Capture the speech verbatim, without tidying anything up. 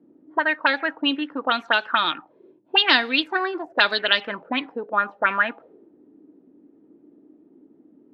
Heather Clark with Queen Bee Coupons dot com. Hey, I recently discovered that I can print coupons from my